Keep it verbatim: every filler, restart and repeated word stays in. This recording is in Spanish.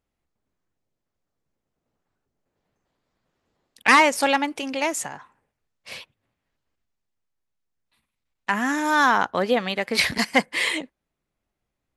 Ah, es solamente inglesa. Ah, oye, mira que yo,